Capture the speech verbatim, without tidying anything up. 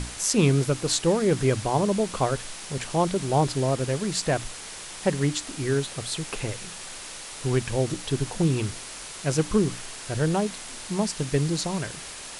It seems that the story of the abominable cart, which haunted Launcelot at every step, had reached the ears of Sir Kay, who had told it to the Queen, as a proof that her knight must have been dishonored.